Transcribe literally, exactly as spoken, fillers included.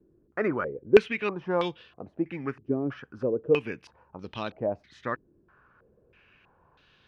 Anyway, this week on the show, I'm speaking with Josh Zelikovic of the podcast Start.